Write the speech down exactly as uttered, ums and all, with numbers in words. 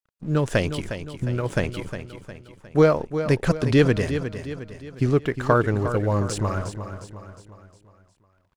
No, thank you. No, thank you. Well, they cut the dividend. He looked at Carvin with a wan smile.